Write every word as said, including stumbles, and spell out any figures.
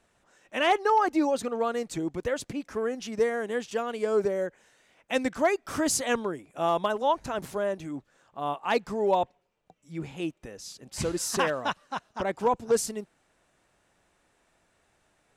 And I had no idea who I was going to run into, but there's Pete Caringi there, and there's Johnny O there. And the great Chris Emery, uh, my longtime friend who uh, I grew up, you hate this, and so does Sarah, but I grew up listening